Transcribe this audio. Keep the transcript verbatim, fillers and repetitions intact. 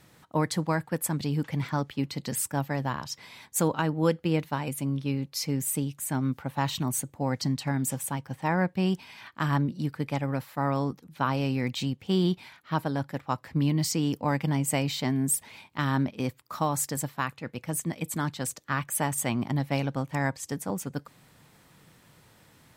or to work with somebody who can help you to discover that. So I would be advising you to seek some professional support in terms of psychotherapy. Um, you could get a referral via your G P, have a look at what community organisations, um, if cost is a factor, because it's not just accessing an available therapist, it's also the